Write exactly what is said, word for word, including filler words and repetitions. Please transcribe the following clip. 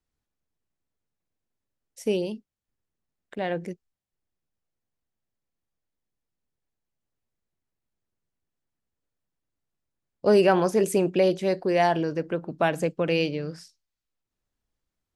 Sí, claro que o digamos el simple hecho de cuidarlos, de preocuparse por ellos.